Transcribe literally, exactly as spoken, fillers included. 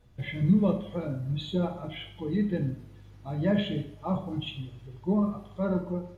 Шәанылатәҳәа Мыса ашәҟәы идын, аиашеи ахәанчеи ирдырго аԥҟарақәа